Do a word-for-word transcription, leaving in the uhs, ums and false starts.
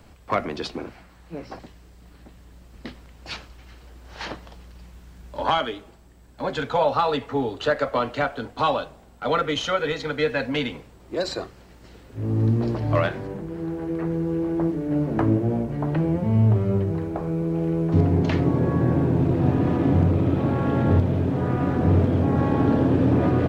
Pardon me just a minute. Yes. Oh, Harvey, I want you to call Hollypool, check up on Captain Pollard. I want to be sure that he's going to be at that meeting. Yes, sir. All right.